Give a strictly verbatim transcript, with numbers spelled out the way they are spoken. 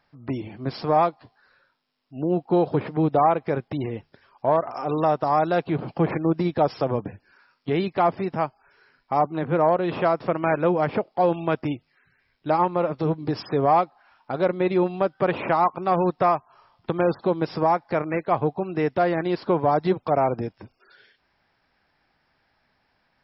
भी। मिसवाक मुंह को खुशबूदार करती है और अल्लाह ताला की खुशनुदी का सबब है। यही काफी था। आपने फिर और इरशाद फरमाया, लौ अशक्का उम्मती लअमरतहुम बिस्सिवाक, अगर मेरी उम्मत पर शाक ना होता तो मैं उसको मिसवाक करने का हुक्म देता, यानी इसको वाजिब करार देता।